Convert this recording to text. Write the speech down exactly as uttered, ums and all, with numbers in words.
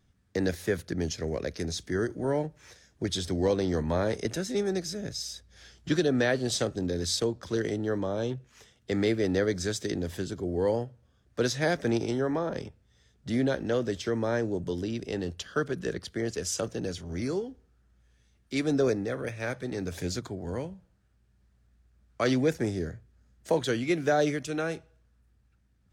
in the fifth dimensional world, like in the spirit world, which is the world in your mind, it doesn't even exist. You can imagine something that is so clear in your mind, and maybe it never existed in the physical world, but it's happening in your mind. Do you not know that your mind will believe and interpret that experience as something that's real, even though it never happened in the physical world? Are you with me here? Folks, are you getting value here tonight?